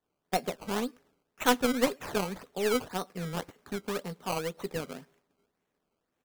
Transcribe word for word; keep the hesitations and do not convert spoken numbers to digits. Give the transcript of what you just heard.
At that point, contemplate songs always help unite people and power together.